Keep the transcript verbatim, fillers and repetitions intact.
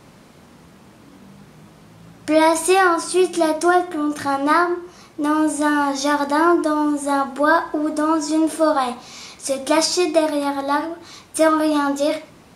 Placez ensuite la toile contre un arbre, dans un jardin, dans un bois ou dans une forêt. Se cacher derrière l'arbre sans rien dire